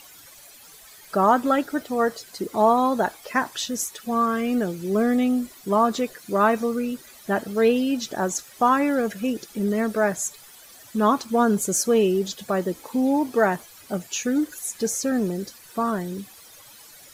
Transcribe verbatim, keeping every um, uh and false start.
godlike retort to all that captious twine of learning, logic, rivalry, that raged as fire of hate in their breast, not once assuaged by the cool breath of truth's discernment fine.